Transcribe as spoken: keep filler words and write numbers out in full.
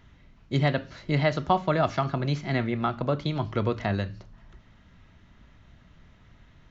It had a, it has a portfolio of strong companies and a remarkable team of global talent.